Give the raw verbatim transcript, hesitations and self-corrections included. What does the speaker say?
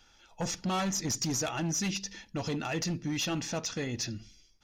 Oftmals ist diese Ansicht noch in alten Büchern vertreten.